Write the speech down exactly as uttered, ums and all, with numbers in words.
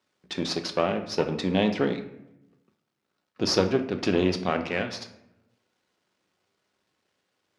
two six five, seven two nine three. The subject of today's podcast: